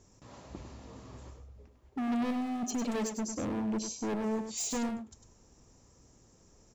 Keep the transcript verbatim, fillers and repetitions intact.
Мне неинтересно с вами беседовать. Все.